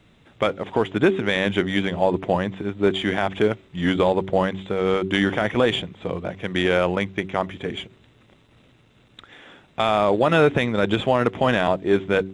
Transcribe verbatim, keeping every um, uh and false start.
But of course the disadvantage of using all the points is that you have to use all the points to do your calculation, so that can be a lengthy computation. Uh, one other thing that I just wanted to point out is that